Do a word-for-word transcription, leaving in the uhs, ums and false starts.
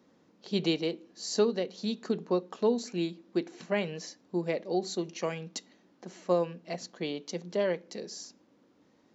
He did it so that he could work closely with friends who had also joined the firm as creative directors.